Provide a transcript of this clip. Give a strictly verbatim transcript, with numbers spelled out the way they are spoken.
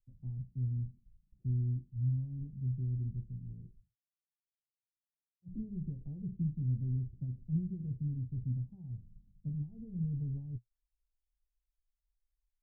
options to mine the grid in different ways. Estimators get all the features that they would expect any grid estimating system to have, but now they enable live